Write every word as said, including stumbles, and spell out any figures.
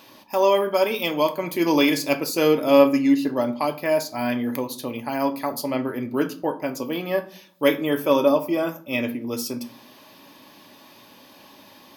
Hello, everybody, and welcome to the latest episode of the You Should Run podcast. I'm your host, Tony Heil, council member in Bridgeport, Pennsylvania, right near Philadelphia. And if you've listened